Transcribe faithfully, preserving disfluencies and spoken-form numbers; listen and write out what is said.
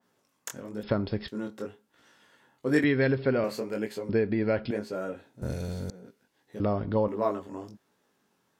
eller om det är fem sex minuter. Och det blir väldigt förlösande liksom. Det blir verkligen så här eh, hela Galevallen får någon